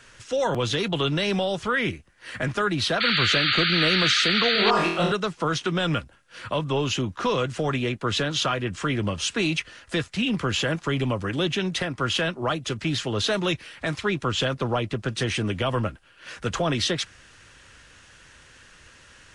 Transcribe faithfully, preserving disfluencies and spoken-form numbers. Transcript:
Four was able to name all three, and thirty-seven percent couldn't name a single right under the First Amendment. Of those who could, forty-eight percent cited freedom of speech, fifteen percent freedom of religion, ten percent right to peaceful assembly, and three percent the right to petition the government. The twenty-six